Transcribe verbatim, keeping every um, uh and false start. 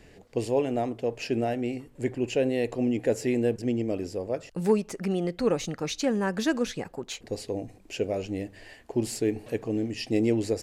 Pozwoli nam to przynajmniej wykluczenie komunikacyjne zminimalizować. Wójt gminy Turośń Kościelna Grzegorz Jakuć. To są przeważnie kursy ekonomicznie nieuzasadnione.